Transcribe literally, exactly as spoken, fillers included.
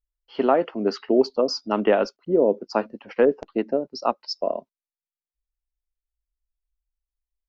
Die Leitung des Klosters nahm der als Prior bezeichnete Stellvertreter des Abtes wahr.